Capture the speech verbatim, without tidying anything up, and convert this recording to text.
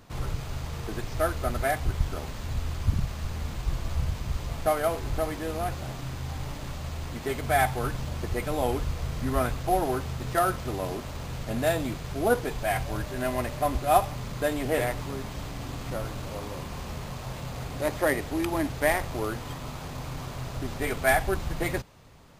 Because it starts on the backward stroke. That's how we, that's how we did it last time. You take it backwards to take a load, you run it forwards to charge the load, and then you flip it backwards, and then when it comes up, then you hit backwards, it. Charge the load. That's right, if we went backwards, we take it backwards to take a